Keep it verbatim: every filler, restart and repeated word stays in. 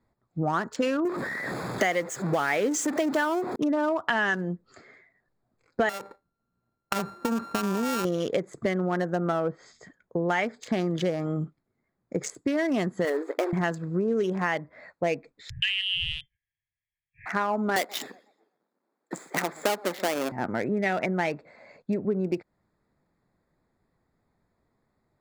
want to, that it's wise that they don't, you know? Um, but I think for me, it's been one of the most life-changing experiences and has really had, like, how much, how selfish I am, or, you know, and, like, you, when you become